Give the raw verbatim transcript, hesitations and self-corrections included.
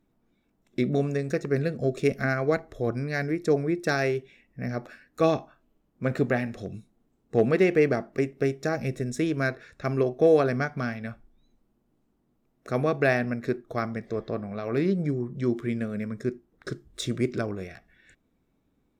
อีกมุมนึงก็จะเป็นเรื่อง โอ เค อาร์ วัดผลงานวิจงวิจัยนะครับก็มันคือแบรนด์ผมผมไม่ได้ไปแบบไปไปจ้างเอเจนซี่มาทำโลโก้อะไรมากมายเนาะคำว่าแบรนด์มันคือความเป็นตัวตนของเราแล้วยิ่งยูยูพรีเนอร์เนี่ยมันคือคือชีวิตเราเลยอะ